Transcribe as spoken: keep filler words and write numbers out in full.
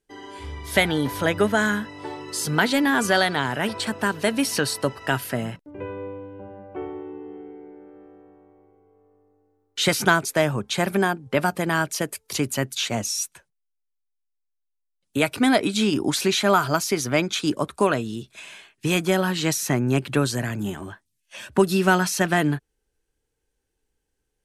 Fanny Flagová, smažená zelená rajčata ve Whistle Stop Café. šestnáctého června devatenáct set třicet šest. Jakmile Iggy uslyšela hlasy zvenčí od kolejí, věděla, že se někdo zranil. Podívala se ven.